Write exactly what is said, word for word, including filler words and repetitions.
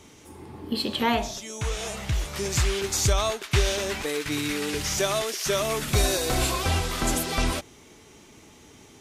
You should try it. Cause you look so good, baby, you look so, so good.